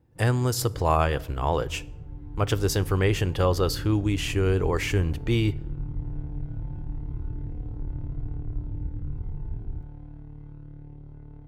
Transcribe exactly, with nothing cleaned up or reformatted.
endless supply of knowledge. Much of this information tells us who we should or shouldn't be,